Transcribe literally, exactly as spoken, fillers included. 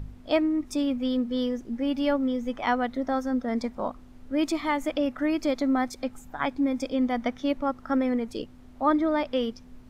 M T V Video Music Award twenty twenty-four, which has created much excitement in the, the K-pop community. On July eighth,